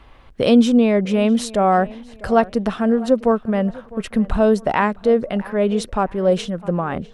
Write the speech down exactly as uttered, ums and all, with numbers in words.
The engineer, James Starr, collected the hundreds of workmen which composed the active and courageous population of the mine.